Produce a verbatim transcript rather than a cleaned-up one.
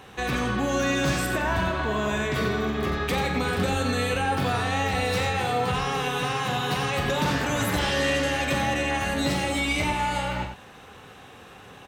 Любуюсь тобой, как Мадонна и Рафаэль. Ай, дом хрустальный на горе для нее.